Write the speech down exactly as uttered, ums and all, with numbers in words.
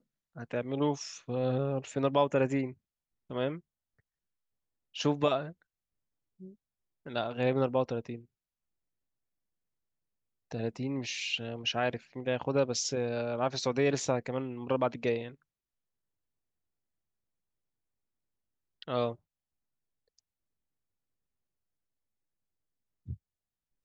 هتعمله في ألفين وأربعة وثلاثين. تمام. شوف بقى. لا، غالبا من أربعة وثلاثين. ثلاثين مش مش عارف مين اللي هياخدها، بس آه، انا عارف السعودية لسه كمان المرة بعد الجاية يعني. اه.